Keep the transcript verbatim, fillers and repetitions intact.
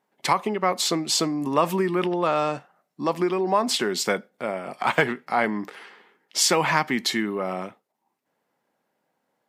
talking about some some lovely little uh, lovely little monsters that uh, I I'm so happy to uh,